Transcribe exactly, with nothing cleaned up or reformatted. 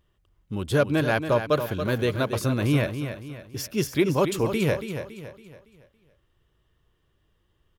مجھے اپنے لیپ ٹاپ پر فلمیں دیکھنا پسند نہیں ہے۔ اس کی اسکرین بہت چھوٹی ہے۔